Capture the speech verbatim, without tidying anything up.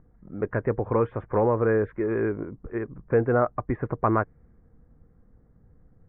με κάτι αποχρώσεις ασπρόμαυρες και ε, ε, φαίνεται ένα απίστευτα πανάκι.